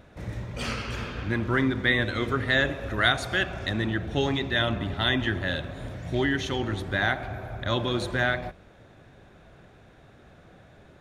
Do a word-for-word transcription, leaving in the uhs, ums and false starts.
And then bring the band overhead, grasp it, and then you're pulling it down behind your head. Pull your shoulders back, elbows back.